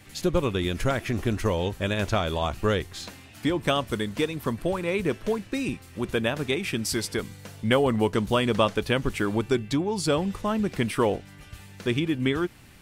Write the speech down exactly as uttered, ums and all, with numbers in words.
stability and traction control, and anti-lock brakes. Feel confident getting from point A to point B with the navigation system. No one will complain about the temperature with the dual zone climate control. The heated mirrors